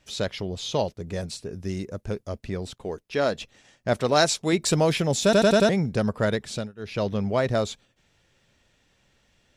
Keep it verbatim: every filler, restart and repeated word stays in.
sexual assault against the appeals court judge. After last week's emotional sentencing, Democratic Senator Sheldon Whitehouse